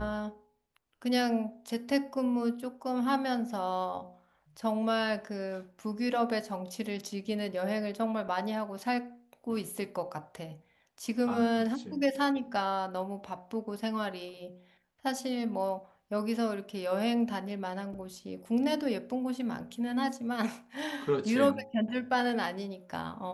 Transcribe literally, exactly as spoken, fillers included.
아, 그냥 재택근무 조금 하면서 정말 그 북유럽의 정치를 즐기는 여행을 정말 많이 하고 살고 있을 것 같아. 아, 지금은 그치. 한국에 사니까 너무 바쁘고 생활이 사실 뭐 여기서 이렇게 여행 다닐 만한 곳이 국내도 예쁜 곳이 많기는 하지만 유럽의 그렇지. 견줄 바는 아니니까. 어.